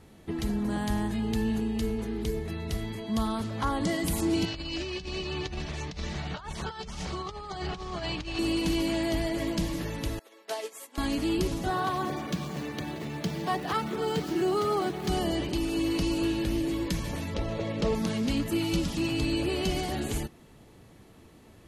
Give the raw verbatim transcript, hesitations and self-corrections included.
Maak alles nie as wat skoon hier. Wys my die pad wat ek moet loop vir U. Kom my met die